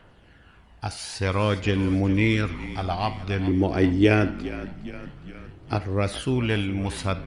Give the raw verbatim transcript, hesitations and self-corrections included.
السراج المنير، العبد المؤيد، الرسول المصدق